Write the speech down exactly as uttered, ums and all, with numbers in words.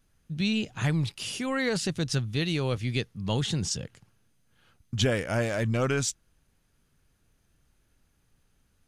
B, I'm curious if it's a video if you get motion sick. Jay, I, I noticed